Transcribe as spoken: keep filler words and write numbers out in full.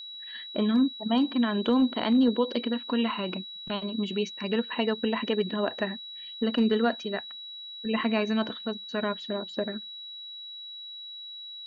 إنهم كمان كان عندهم تأني وبطء كده في كل حاجة، يعني مش بيستعجلوا في حاجة وكل حاجة بيدوها وقتها. لكن دلوقتي لأ، كل حاجة عايزينها تخلص بسرعة بسرعة بسرعة.